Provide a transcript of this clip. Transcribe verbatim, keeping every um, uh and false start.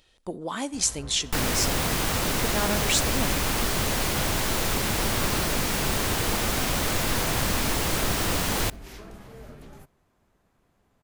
But why these things should be the same, he could not understand.